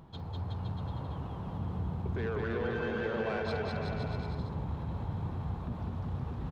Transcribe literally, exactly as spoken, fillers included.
They are real, they are lasting.